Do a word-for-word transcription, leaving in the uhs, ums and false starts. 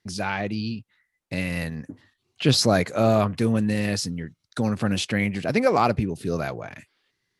anxiety and just like, oh, I'm doing this, and you're going in front of strangers. I think a lot of people feel that way.